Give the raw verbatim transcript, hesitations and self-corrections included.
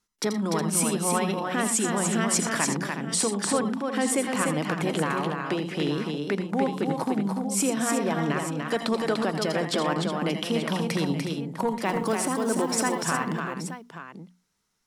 จำนวนสี่ร้อยห้าสิบคันส่งผลให้เส้นทางในประเทศลาวเปเพเป็นบวกเป็นคุ้มเสียหายอย่างหนักกระทบต่อการจราจรในเขตท้องถิ่นโครงการก่อสร้างระบบสายผ่าน